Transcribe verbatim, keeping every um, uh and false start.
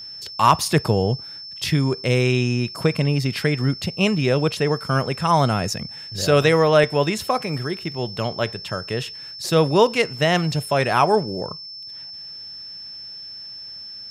obstacle to a quick and easy trade route to India, which they were currently colonizing. Yeah. So they were like, well, these fucking Greek people don't like the Turkish, so we'll get them to fight our war.